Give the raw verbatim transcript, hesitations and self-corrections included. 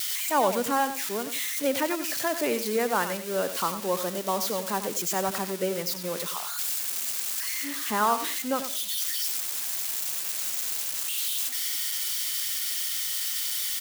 像我说他除了那他就他可以直接把那个糖果和那包速溶咖啡一起塞到咖啡杯里面送给我就好了，还要弄。